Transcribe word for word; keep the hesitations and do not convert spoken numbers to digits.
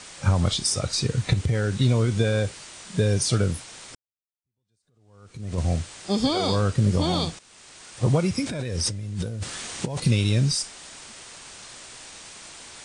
how much it sucks here compared, you know, the the sort of just go to work and they go home, mm-hmm. go to work and they go mm-hmm. home. But what do you think that is? I mean, the, well, Canadians.